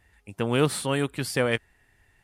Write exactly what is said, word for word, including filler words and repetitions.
Então eu sonho que o céu é